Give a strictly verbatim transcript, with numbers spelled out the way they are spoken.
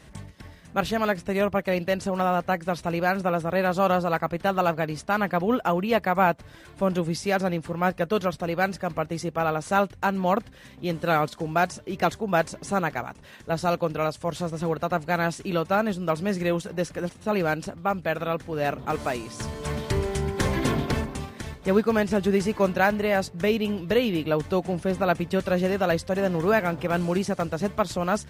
Marxem a l'exterior perquè la intensa onada d'atacs dels talibans de les darreres hores a la capital de l'Afganistan, a Kabul, hauria acabat. Fons oficials han informat que tots els talibans que han participat a l'assalt han mort i entre els combats i que els combats s'han acabat. L'assalt contra les forces de seguretat afganes i l'OTAN és un dels més greus des que els talibans van perdre el poder al país. I avui comença el judici contra Andreas Behring Breivik, l'autor confés de la pitjor tragèdia de la història de Noruega, en què van morir setanta-set persones